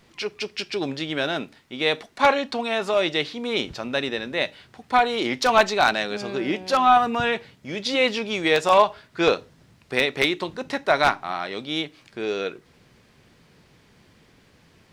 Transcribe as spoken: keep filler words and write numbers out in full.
쭉쭉쭉쭉 움직이면은 이게 폭발을 통해서 이제 힘이 전달이 되는데 폭발이 일정하지가 않아요. 그래서 음. 그 일정함을 유지해주기 위해서 그 배, 배기통 끝에다가 아, 여기 그